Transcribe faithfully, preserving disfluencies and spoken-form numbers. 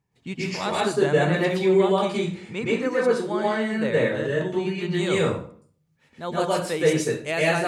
You, you trusted, trusted them, them, and if you were lucky, maybe, maybe there was one in there that believed in you. Now, now let's face it, as